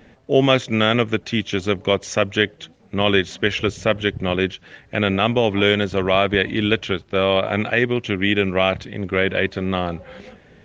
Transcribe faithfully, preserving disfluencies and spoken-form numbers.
Almost none of the teachers have got subject knowledge, specialist subject knowledge, and a number of learners arrive here illiterate. They are unable to read and write in grade eight and nine.